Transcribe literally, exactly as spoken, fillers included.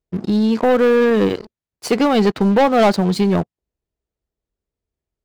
이거를 지금은 이제 돈 버느라 정신이 없